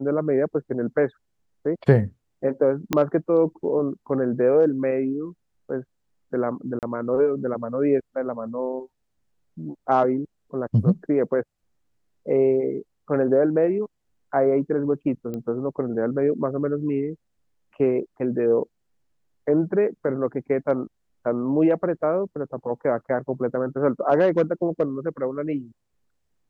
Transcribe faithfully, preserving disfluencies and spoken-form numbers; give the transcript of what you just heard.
de la medida, pues tiene el peso, ¿sí? Sí, Entonces, más que todo con, con el dedo del medio, pues de la, de la mano de, de la mano diestra, de la mano hábil con la que uno ujú, escribe, pues eh, con el dedo del medio, ahí hay tres huequitos, entonces uno con el dedo del medio más o menos mide que, que el dedo entre, pero no que quede tan, tan muy apretado, pero tampoco que va a quedar completamente suelto. Haga de cuenta como cuando uno se prueba un anillo.